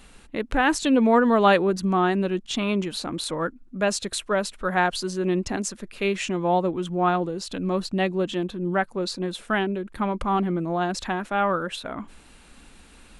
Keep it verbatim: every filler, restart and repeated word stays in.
It passed into Mortimer Lightwood's mind that a change of some sort, best expressed perhaps as an intensification of all that was wildest and most negligent and reckless in his friend, had come upon him in the last half hour or so.